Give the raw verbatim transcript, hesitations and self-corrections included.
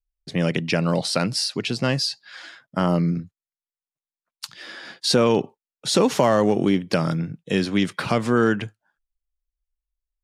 gives me like a general sense, which is nice. Um, so, so far what we've done is we've covered